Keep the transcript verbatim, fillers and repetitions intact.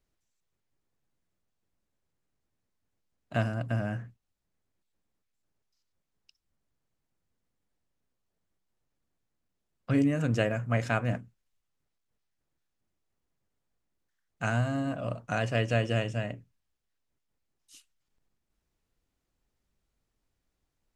อ่าอ่าเฮ้ยอันนี่น่าสนใจนะไมน์คราฟเนี่ยอ่าเอออ่าใช่ใช่ใช่ใช่